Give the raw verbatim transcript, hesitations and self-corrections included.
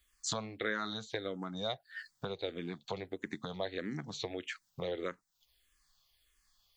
son reales en la humanidad, pero también le pone un poquitico de magia. A mí me gustó mucho, la verdad.